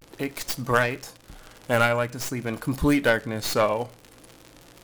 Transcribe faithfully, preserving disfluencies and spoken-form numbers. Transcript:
it's bright, and I like to sleep in complete darkness, so